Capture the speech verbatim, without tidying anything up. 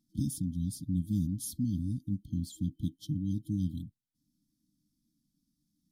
Passengers in a van smile and pose for a picture while driving.